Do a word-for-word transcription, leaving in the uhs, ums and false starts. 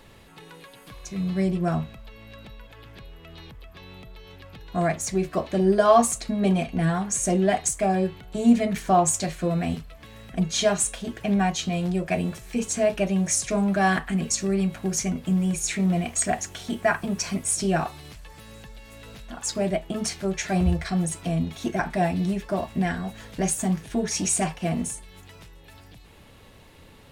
Doing really well. All right, so we've got the last minute now, so let's go even faster for me. And just keep imagining you're getting fitter, getting stronger, and it's really important in these three minutes. Let's keep that intensity up. That's where the interval training comes in. Keep that going. You've got now less than forty seconds.